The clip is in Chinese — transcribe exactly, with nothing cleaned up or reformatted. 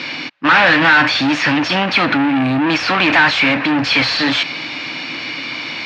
马尔纳提曾经就读于密苏里大学，并且是